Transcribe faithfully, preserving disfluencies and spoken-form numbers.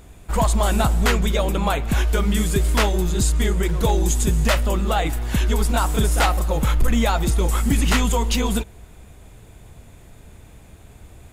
Cross my not when we on the mic. The music flows, the spirit goes to death or life. Yo, it's not philosophical, pretty obvious though. Music heals or kills and